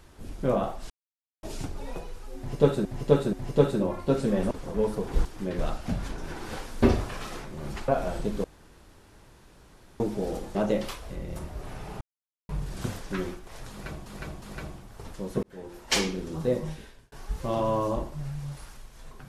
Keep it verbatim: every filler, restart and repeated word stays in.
では一つ一つ一つの一つ目のろうそく目がえっとどこまで、えー、にろうそくを振っているので、あ